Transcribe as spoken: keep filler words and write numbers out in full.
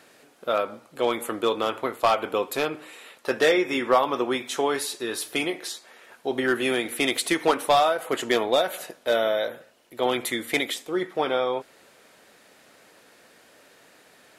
uh, going from build nine point five to build ten. Today the ROM of the week choice is Phoenix. We'll be reviewing Phoenix two point five, which will be on the left, uh, going to Phoenix three point oh,